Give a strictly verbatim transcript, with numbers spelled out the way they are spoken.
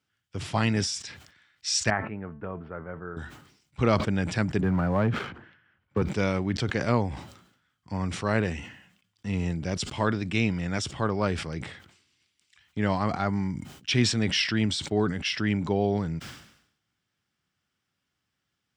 the finest stacking of dubs I've ever put up and attempted in my life. But uh, we took a L on Friday, and that's part of the game, man. That's part of life. Like, you know, I'm, I'm chasing extreme sport and extreme goal, and